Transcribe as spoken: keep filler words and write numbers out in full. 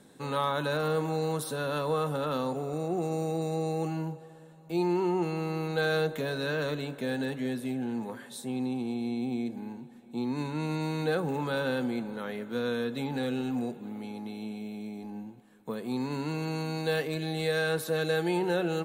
على موسى وهارون إنا كذلك نجزي المحسنين إنهما من عبادنا المؤمنين وإن إلياس لمن